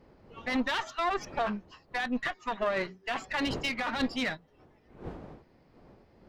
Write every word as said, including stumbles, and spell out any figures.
Wenn das rauskommt, werden Köpfe rollen. Das kann ich dir garantieren.